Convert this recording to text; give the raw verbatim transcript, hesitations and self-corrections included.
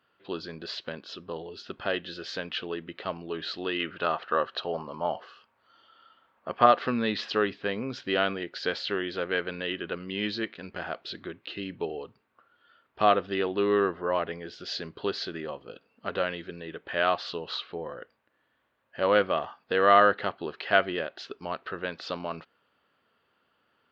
is indispensable, as the pages essentially become loose-leaved after I've torn them off. Apart from these three things, the only accessories I've ever needed are music and perhaps a good keyboard. Part of the allure of writing is the simplicity of it. I don't even need a power source for it. However, there are a couple of caveats that might prevent someone